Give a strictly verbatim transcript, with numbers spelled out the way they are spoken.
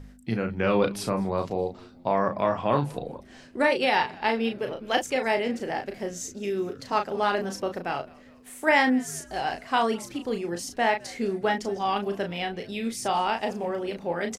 you know, know at some level are are harmful. Right, yeah. I mean, but let's get right into that, because you talk a lot in this book about friends, uh, colleagues, people you respect who went along with a man that you saw as morally abhorrent.